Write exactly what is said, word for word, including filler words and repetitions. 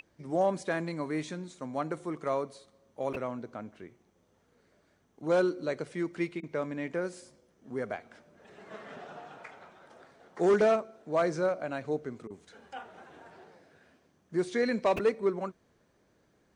Warm standing ovations from wonderful crowds all around the country. Well, like a few creaking Terminators, we're back. Older, wiser, and I hope improved. The Australian public will want